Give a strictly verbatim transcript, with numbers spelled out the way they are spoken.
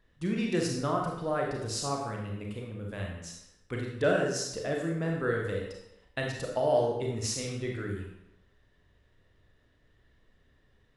Duty does not apply to the sovereign in the kingdom of ends, but it does to every member of it, and to all in the same degree.